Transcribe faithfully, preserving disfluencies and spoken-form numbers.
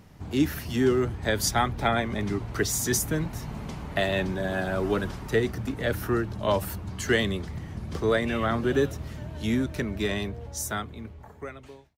If you have some time and you're persistent and uh, want to take the effort of training, playing around with it, you can gain some incredible